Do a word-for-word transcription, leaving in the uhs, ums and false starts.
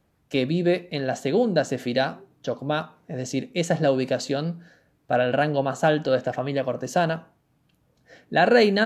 que vive en la segunda sefirá, Chokmah, es decir, esa es la ubicación para el rango más alto de esta familia cortesana. La reina